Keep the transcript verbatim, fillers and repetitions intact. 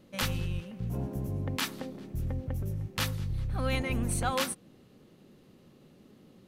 Winning souls.